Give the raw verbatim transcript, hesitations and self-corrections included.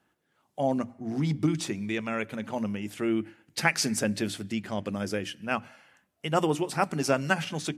on rebooting the American economy through tax incentives for decarbonization. Now, in other words, what's happened is our national security